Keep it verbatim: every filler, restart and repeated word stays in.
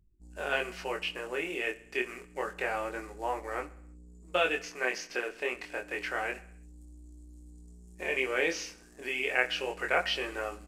Unfortunately, it didn't work out in the long run, but it's nice to think that they tried. Anyways, the actual production of